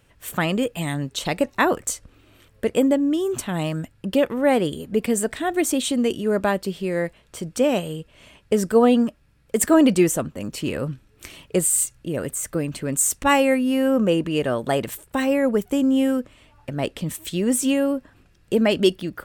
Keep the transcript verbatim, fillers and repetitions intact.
find it and check it out. But in the meantime, get ready, because the conversation that you're about to hear today is going, it's going to do something to you. It's, you know, it's going to inspire you. Maybe it'll light a fire within you. It might confuse you. It might make you